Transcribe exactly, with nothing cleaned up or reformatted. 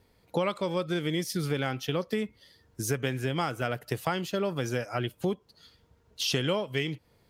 כל הכבוד לויניסיוס ולאנצ'לוטי, זה בנזמה, זה על הכתפיים שלו, וזה אליפות שלו, ואם